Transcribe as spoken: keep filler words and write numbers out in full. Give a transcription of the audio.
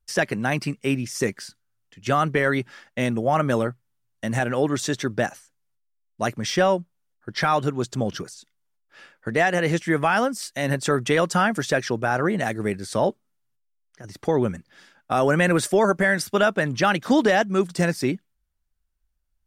second, nineteen eighty-six, to John Barry and Luana Miller, and had an older sister, Beth. Like Michelle, her childhood was tumultuous. Her dad had a history of violence and had served jail time for sexual battery and aggravated assault. God, these poor women. Uh, when Amanda was four, her parents split up, and Johnny Cool Dad moved to Tennessee.